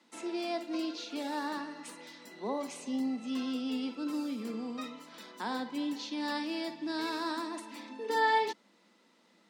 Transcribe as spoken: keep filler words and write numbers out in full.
Светлый час в осень дивную обвенчает нас дальше.